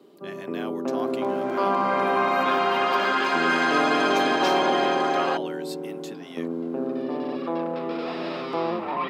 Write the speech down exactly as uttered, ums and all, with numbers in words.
And now we're talking about dollars into the